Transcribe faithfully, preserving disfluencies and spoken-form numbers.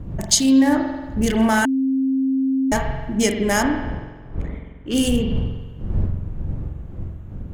China, Birmania, Vietnam y